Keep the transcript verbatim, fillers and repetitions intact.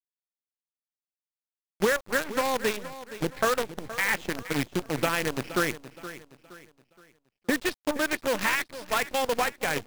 Where, where's all the maternal compassion for these people dying in the street? They're just political hacks like all the white guys